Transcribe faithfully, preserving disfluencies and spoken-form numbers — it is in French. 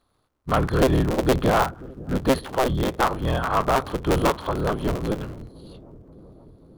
Malgré les lourds dégâts, le destroyer parvient à abattre deux autres avions ennemis.